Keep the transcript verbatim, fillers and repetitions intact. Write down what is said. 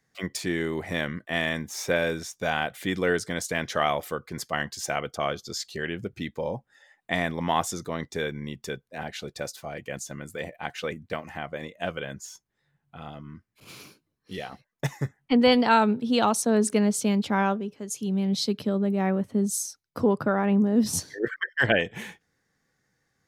to him and says that Fiedler is going to stand trial for conspiring to sabotage the security of the people, and Lamaze is going to need to actually testify against him, as they actually don't have any evidence. Um, yeah. And then um, he also is going to stand trial because he managed to kill the guy with his cool karate moves. Right.